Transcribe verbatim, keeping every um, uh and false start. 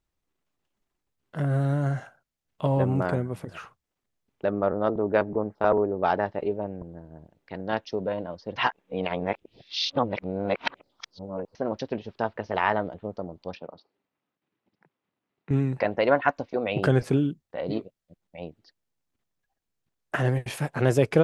اه اه ممكن لما ابقى فاكره. لما رونالدو جاب جون فاول، وبعدها تقريبا كان ناتشو باين او سيرت حق يعني. اصلا الماتشات اللي شفتها في كاس العالم ألفين وتمنتاشر اصلا امم كان تقريبا حتى في يوم عيد. وكانت ال... تقريبا يوم عيد. انا مش فاكر، انا ذاكرة